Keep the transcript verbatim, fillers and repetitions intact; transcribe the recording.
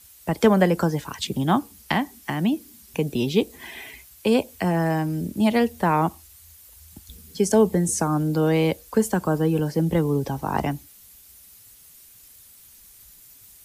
partiamo dalle cose facili, no? Eh, Amy? Che dici? E ehm, in realtà ci stavo pensando e questa cosa io l'ho sempre voluta fare.